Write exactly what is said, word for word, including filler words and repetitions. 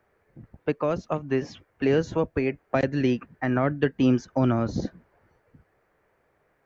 Because of this, players were paid by the league and not the team's owners.